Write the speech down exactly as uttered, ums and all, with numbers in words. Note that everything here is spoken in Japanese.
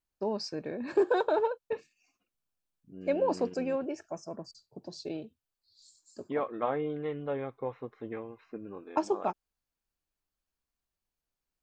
どうするえ、もう卒業ですか、そろ今年とか。いや、来年大学は卒業するので、あ、そっか。